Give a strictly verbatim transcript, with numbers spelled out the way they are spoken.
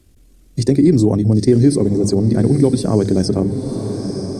Ich denke ebenso an die humanitären Hilfsorganisationen, die eine unglaubliche Arbeit geleistet haben.